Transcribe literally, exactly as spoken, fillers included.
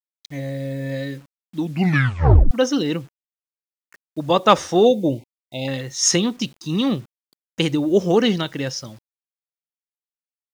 é, do, do livro brasileiro. O Botafogo, é, sem o Tiquinho, perdeu horrores na criação.